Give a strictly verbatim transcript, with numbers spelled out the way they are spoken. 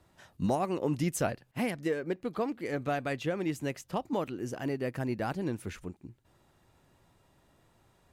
Morgen um die Zeit. Hey, habt ihr mitbekommen, bei, bei Germany's Next Topmodel ist eine der Kandidatinnen verschwunden?